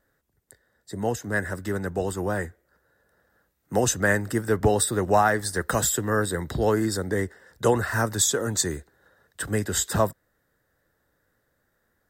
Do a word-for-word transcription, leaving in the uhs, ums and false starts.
See, most men have given their balls away. Most men give their balls to their wives, their customers, their employees, and they don't have the certainty to make those tough